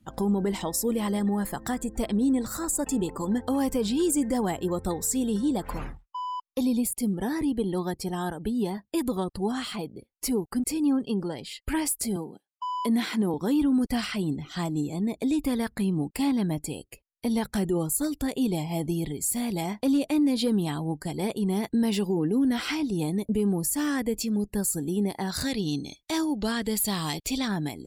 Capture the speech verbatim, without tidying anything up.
قوموا بالحصول على موافقات التأمين الخاصة بكم وتجهيز الدواء وتوصيله لكم. للاستمرار باللغة العربية اضغط واحد. To continue in English, press two. نحن غير متاحين حالياً لتلقي مكالمتك. لقد وصلت إلى هذه الرسالة لأن جميع وكلائنا مشغولون حالياً بمساعدة متصلين آخرين أو بعد ساعات العمل.